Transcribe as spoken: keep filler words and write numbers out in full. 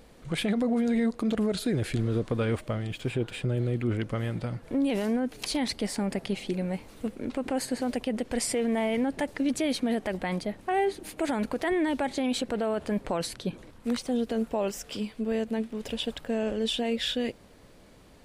Właśnie chyba głównie takie kontrowersyjne filmy zapadają w pamięć. To się, to się naj, najdłużej pamięta. Nie wiem, no ciężkie są takie filmy. Po, po prostu są takie depresywne. No tak wiedzieliśmy, że tak będzie. Ale w porządku. Ten najbardziej mi się podobał, ten polski. Myślę, że ten polski, bo jednak był troszeczkę lżejszy